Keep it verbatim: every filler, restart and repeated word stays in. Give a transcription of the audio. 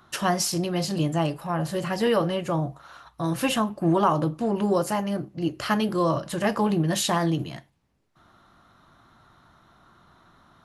船型里面是连在一块儿的，所以它就有那种嗯非常古老的部落在那个里，它那个九寨沟里面的山里面。